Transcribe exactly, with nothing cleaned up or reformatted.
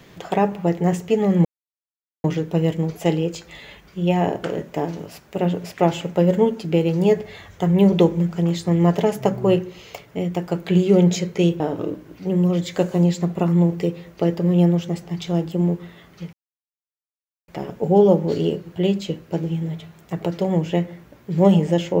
Храпывать на спину он может повернуться, лечь. Я это спрашиваю, повернуть тебя или нет. Там неудобно, конечно, он матрас такой, это как клеенчатый, немножечко, конечно, прогнутый, поэтому мне нужно сначала ему голову и плечи подвинуть, а потом уже ноги зашел.